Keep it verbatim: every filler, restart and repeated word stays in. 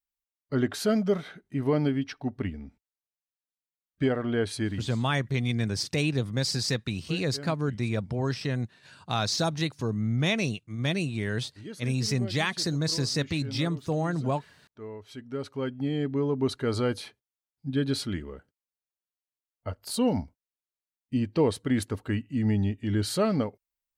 Александр Иванович Куприн. In my opinion, in the state of Mississippi, he has covered the abortion uh, subject for many, many years, and he's in Jackson, Mississippi. Jim Thorne, welcome. То всегда складнее было бы сказать «дядя Слива». Отцом, и то с приставкой имени Элисана,